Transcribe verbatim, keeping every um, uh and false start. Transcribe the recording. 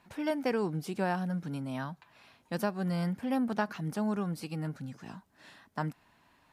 플랜대로 움직여야 하는 분이네요. 여자분은 플랜보다 감정으로 움직이는 분이고요. 남